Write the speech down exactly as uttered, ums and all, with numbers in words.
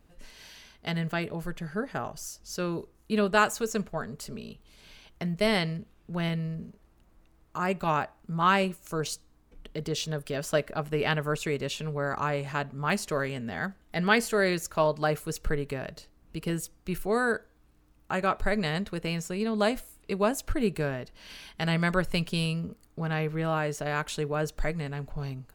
and invite over to her house. So, you know, that's what's important to me. And then when I got my first edition of gifts, like of the anniversary edition, where I had my story in there, and my story is called Life Was Pretty Good, because before I got pregnant with Ainsley, you know, life, it was pretty good. And I remember thinking, when I realized I actually was pregnant, I'm going,